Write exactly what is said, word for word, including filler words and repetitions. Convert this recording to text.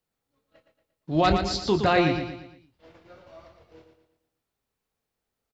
wants to die.